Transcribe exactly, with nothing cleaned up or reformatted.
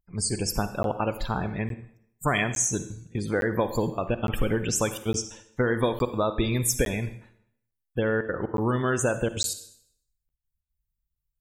Masuda spent a lot of time in France, and he was very vocal about that on Twitter, just like he was very vocal about being in Spain. There were rumors that there's